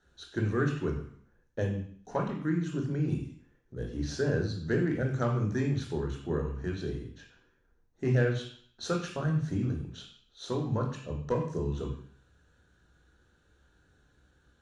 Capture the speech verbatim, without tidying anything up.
conversed with him, and quite agrees with me that he says very uncommon things for a squirrel of his age. He has such fine feelings, so much above those of